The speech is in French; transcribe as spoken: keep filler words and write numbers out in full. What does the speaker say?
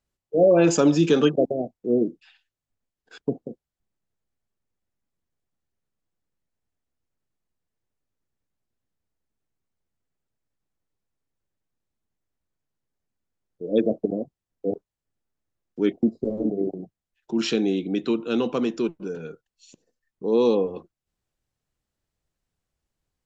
Ouais, ouais, ça me dit Kendrick Lamar. Oui. Ouais, exactement. Ouais. Oui, Cool Chain et, Cool Chain et méthode. Euh, non, pas méthode. euh, Oh.